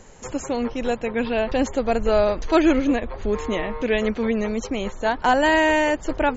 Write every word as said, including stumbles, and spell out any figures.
stosunki, dlatego że często bardzo tworzy różne kłótnie, które nie powinny mieć miejsca, ale co prawda